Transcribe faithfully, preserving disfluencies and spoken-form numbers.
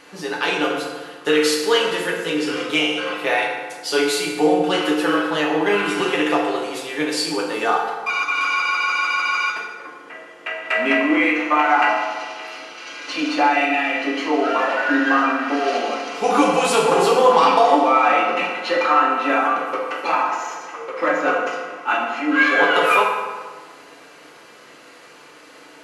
as in items that explain different things in the game, okay? So you see bone plate deterrent plant. We're going to just look at a couple of these and you're going to see what they are. Hukubuza Buzumo Mambo? Chekanja, past, present, and future. What the fuck?